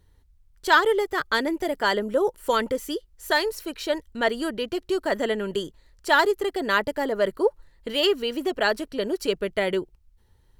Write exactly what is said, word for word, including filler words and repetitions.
చారులత అనంతర కాలంలో fantasy, science fiction మరియు డిటెక్టివ్ కథల నుండి చారిత్రక నాటకాల వరకు రే వివిధ ప్రాజెక్టులను చేపట్టాడు.